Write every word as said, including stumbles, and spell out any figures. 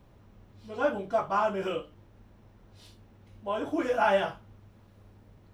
แล้วให้ผมกลับบ้านไปเถอะบอกให้คุยอะไรอ่ะ